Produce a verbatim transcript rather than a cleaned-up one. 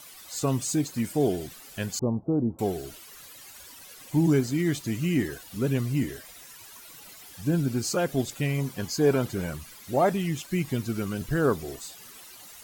some sixty-fold, and some thirty-fold. Who has ears to hear, let him hear. Then the disciples came and said unto him, Why do you speak unto them in parables?